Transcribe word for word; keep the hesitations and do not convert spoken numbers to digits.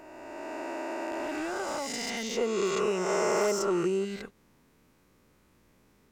And when to leave.